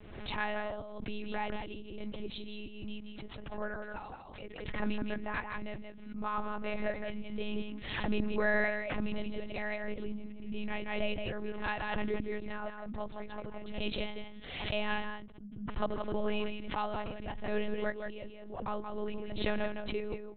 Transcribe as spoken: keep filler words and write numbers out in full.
Chat will be ready in case you need to support her. It, it's coming from that kind of mama bear and things. I mean, we were, I mean, in the area in the United States where we've had one hundred years now of compulsory education, and public bullying, following that note, and work, I'll link in the show notes too.